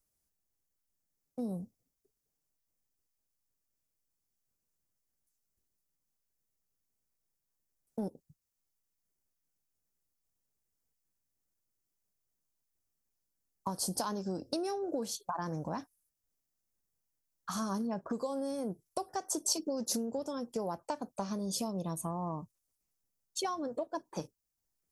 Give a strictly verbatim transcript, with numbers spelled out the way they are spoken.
응. 응. 아, 진짜? 아니, 그, 임용고시 말하는 거야? 아, 아니야. 그거는 똑같이 치고 중고등학교 왔다 갔다 하는 시험이라서 시험은 똑같아.